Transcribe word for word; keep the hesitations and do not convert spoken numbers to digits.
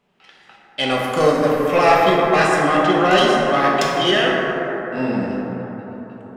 And of course the fluffy basmati rice back here. Mm.